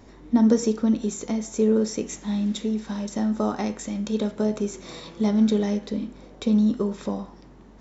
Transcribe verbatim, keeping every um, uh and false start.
Number sequence IS S Zero six nine three five seven four X and Date of birth IS eleven July twenty O four